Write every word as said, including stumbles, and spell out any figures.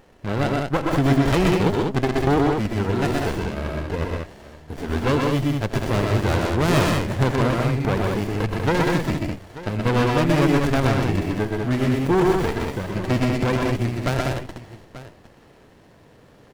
Now that rupture was painful, but it taught Peter a lesson. As a result, he had to find his own way by embracing adversity, and there were many other challenges that reinforced it, including breaking his back.